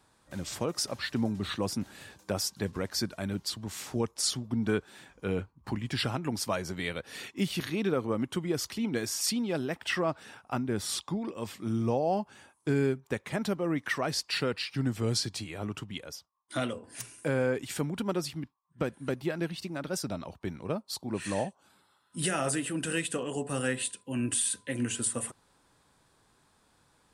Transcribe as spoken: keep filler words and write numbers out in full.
eine Volksabstimmung beschlossen, dass der Brexit eine zu bevorzugende äh, politische Handlungsweise wäre. Ich rede darüber mit Tobias Kliem, der ist Senior Lecturer an der School of Law äh, der Canterbury Christ Church University. Hallo Tobias. Hallo. Äh, ich vermute mal, dass ich mit bei, bei dir an der richtigen Adresse dann auch bin, oder? School of Law? Ja, also ich unterrichte Europarecht und englisches Verfahren.